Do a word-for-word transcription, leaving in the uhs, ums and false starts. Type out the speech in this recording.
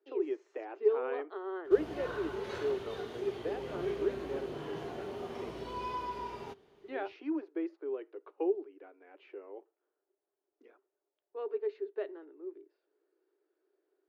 Actually, it's that still time. On. Grey's Anatomy is still going. It's that time. Grey's Anatomy is yeah. And she was basically like the co-lead on that show. Yeah. Well, because she was betting on the movies.